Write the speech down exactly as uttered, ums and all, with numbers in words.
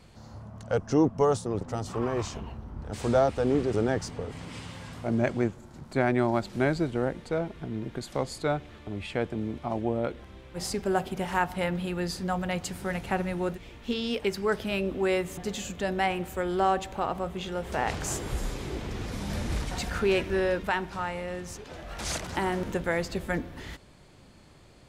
A true personal transformation. And for that I needed an expert. I met with Daniel Espinosa, the director, and Lucas Foster, and we showed them our work. We're super lucky to have him. He was nominated for an Academy Award. He is working with Digital Domain for a large part of our visual effects to create the vampires and the various different